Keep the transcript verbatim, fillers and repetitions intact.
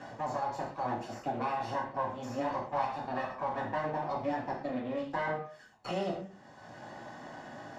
Poza odsetkami wszystkie marże, prowizje, opłaty dodatkowe będą objęte tym limitem i